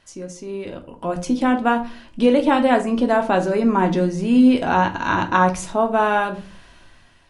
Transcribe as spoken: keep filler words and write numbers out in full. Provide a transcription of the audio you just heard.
سیاسی قاطی کرد و گله کرده از اینکه در فضای مجازی عکس‌ها و